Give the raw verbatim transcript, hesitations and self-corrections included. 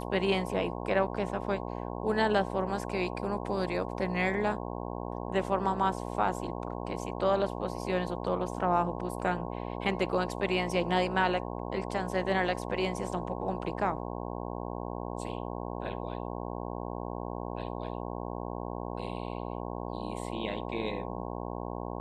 experiencia, y creo que esa fue una de las formas que vi que uno podría obtenerla de forma más fácil, porque si todas las posiciones o todos los trabajos buscan gente con experiencia y nadie me da la- el chance de tener la experiencia, está un poco complicado. Sí, tal cual, tal cual. Eh, y sí, hay que